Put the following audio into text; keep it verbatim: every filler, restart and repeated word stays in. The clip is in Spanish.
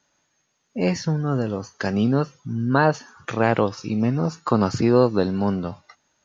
Es uno de los caninos más raros y menos conocidos del mundo.